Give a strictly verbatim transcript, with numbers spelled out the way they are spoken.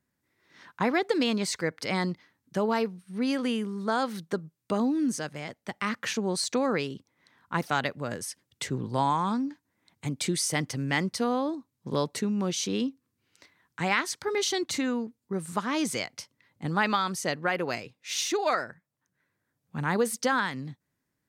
I read the manuscript, and though I really loved the bones of it, the actual story, I thought it was too long and too sentimental, a little too mushy. I asked permission to revise it, and my mom said right away, "Sure." When I was done,